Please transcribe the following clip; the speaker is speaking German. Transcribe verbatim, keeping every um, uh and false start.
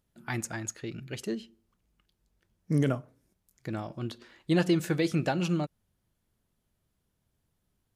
eins eins kriegen, richtig? Genau. Genau. Und je nachdem, für welchen Dungeon man